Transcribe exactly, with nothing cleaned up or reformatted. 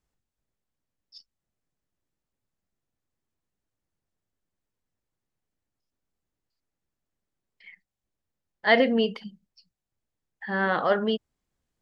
अरे मीठे। हाँ और मीठे।